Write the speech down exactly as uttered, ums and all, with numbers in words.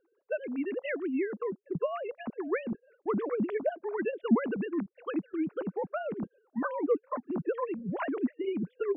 That I mean, every year for to buy and to rent. We're doing the years afterwards, and so we're in the business twenty-three, twenty-four pounds. Marking those properties generally widely seeing so